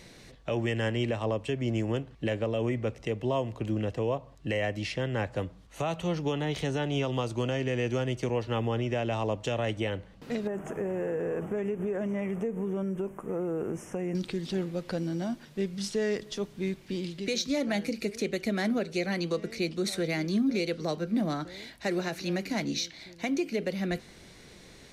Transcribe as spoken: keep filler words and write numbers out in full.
ئەو وێنانەی لە هەڵەبجە بینیومن لەگەڵ ئەوەی بە کتێب بڵاوم کردوونەتەوە لە یادیشیان ناکەم. فاتۆش گۆنای خێزانی Yılmaz Gonay لە لێدوانێکی ڕۆژنامەوانیدا لە هەڵەبجە ڕایگەیان. Evet, e, böyle bir öneride bulunduk e, Sayın Kültür Bakanı'na ve bize çok büyük bir ilgi. Pêşniyarman kir kە کتێبەکەمان وەرگێڕانی بۆ بکرێت بۆ سۆرانی و لێرە بڵاو ببنەوە، هەروەها فلیمەکانیش هەندێک لە بەرهەمە